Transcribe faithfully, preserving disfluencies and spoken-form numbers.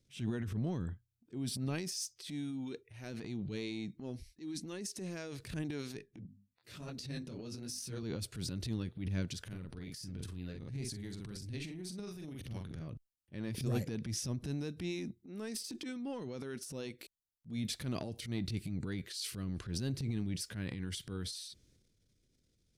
She ready for more. It was nice to have a way, well, it was nice to have kind of content that wasn't necessarily us presenting, like we'd have just kind of breaks in between, like, okay, so here's the presentation, here's another thing we can talk about. And I feel right. like that'd be something that'd be nice to do more, whether it's like we just kind of alternate taking breaks from presenting and we just kind of intersperse